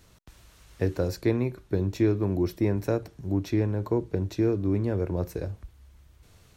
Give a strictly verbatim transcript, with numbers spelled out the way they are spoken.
Eta azkenik, pentsiodun guztientzat gutxieneko pentsio duina bermatzea.